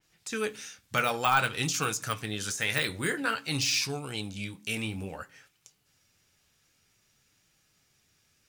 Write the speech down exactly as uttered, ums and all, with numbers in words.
to it. But a lot of insurance companies are saying, hey, we're not insuring you anymore.